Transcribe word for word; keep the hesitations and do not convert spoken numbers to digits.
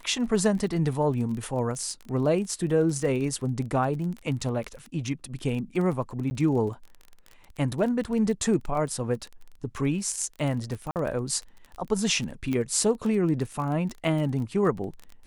The action presented in the volume before us relates to those days when the guiding intellect of Egypt became irrevocably dual, and when between the two parts of it, the priests and the pharaohs, opposition appeared so clearly defined and incurable